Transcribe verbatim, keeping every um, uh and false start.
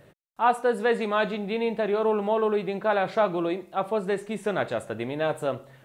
Astăzi vezi imagini din interiorul mall-ului din Calea Șagului. A fost deschis în această dimineață.